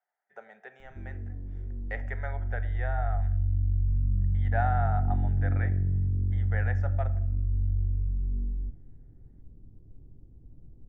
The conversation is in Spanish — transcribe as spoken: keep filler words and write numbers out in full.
También tenía en mente es que me gustaría ir a, a Monterrey y ver esa parte.